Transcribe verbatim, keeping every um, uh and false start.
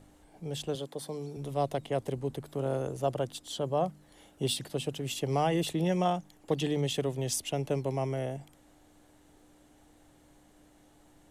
Myślę, że to są dwa takie atrybuty, które zabrać trzeba. Jeśli ktoś oczywiście ma, jeśli nie ma, podzielimy się również sprzętem, bo mamy